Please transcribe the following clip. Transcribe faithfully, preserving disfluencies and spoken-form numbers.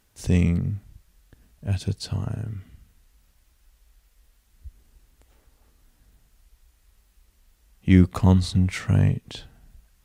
thing at a time. You concentrate